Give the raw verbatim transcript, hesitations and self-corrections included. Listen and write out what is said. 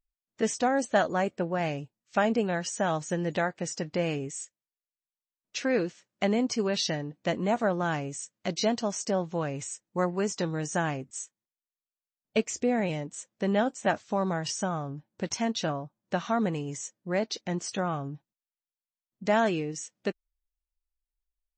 The stars that light the way, finding ourselves in the darkest of days. Truth, an intuition that never lies, a gentle still voice, where wisdom resides. Experience, the notes that form our song, potential, the harmonies, rich and strong. Values, the